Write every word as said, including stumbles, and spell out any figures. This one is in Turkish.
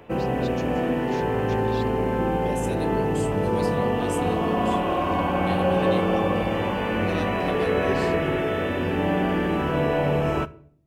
Bizim için çok farklı düşünüyoruz işte. Beslenemiyoruz. Mesela beslenemiyoruz. Yani bedeni bu kadar temel bir